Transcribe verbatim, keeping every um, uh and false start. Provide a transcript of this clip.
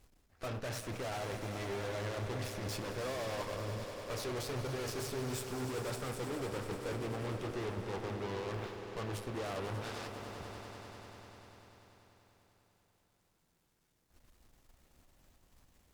fantasticare, quindi era un po' difficile, però facevo sempre delle sessioni di studio abbastanza lunghe perché perdevo molto tempo quando, quando studiavo.